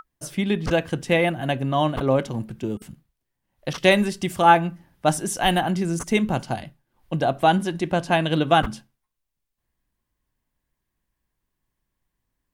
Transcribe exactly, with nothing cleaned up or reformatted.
dass viele dieser Kriterien einer genauen Erläuterung bedürfen. Es stellen sich die Fragen, was ist eine Antisystempartei und ab wann sind die Parteien relevant?